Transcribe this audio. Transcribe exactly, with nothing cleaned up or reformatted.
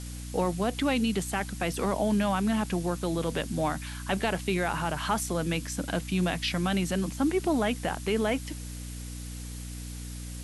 Or what do I need to sacrifice? Or, oh no, I'm going to have to work a little bit more. I've got to figure out how to hustle and make some, a few extra monies. And some people like that. They like to